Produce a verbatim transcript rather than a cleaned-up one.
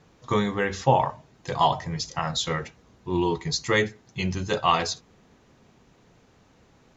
"Not going very far," the alchemist answered, looking straight into the eyes